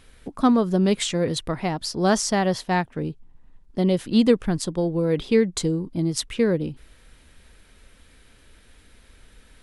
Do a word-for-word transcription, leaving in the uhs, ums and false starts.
outcome of the mixture is perhaps less satisfactory than if either principle were adhered to in its purity.